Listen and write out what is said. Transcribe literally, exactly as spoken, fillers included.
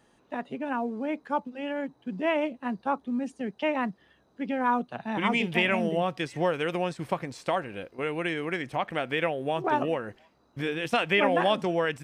that he gonna wake up later today and talk to Mister K and figure out. Uh, what do you mean they, they don't want this war? They're the ones who fucking started it. What, what, are, what are they talking about? They don't want well, the war. It's not they well, don't that, want the war. It's